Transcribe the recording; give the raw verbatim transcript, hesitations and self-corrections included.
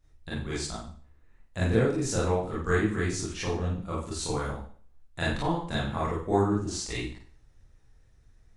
and wisdom. And there they settled a brave race of children of the soil, and taught them how to order the state.